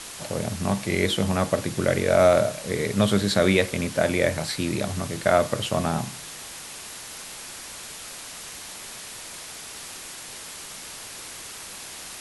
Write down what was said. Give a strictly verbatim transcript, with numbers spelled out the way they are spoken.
Sabemos, ¿no? Que eso es una particularidad, eh, no sé si sabías que en Italia es así, digamos, ¿no? Que cada persona...